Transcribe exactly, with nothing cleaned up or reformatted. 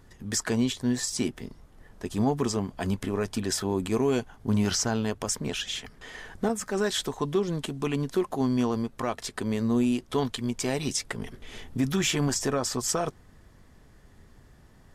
в бесконечную степень. Таким образом, они превратили своего героя в универсальное посмешище. Надо сказать, что художники были не только умелыми практиками, но и тонкими теоретиками. Ведущие мастера соцарта